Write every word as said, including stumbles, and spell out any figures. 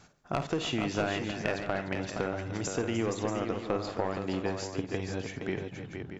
After she resigned as Prime Minister, Mister Lee was one of the first foreign leaders to pay her tribute.